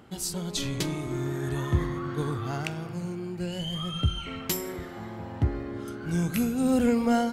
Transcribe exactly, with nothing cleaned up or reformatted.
서 지우려고 하는데 누구를 만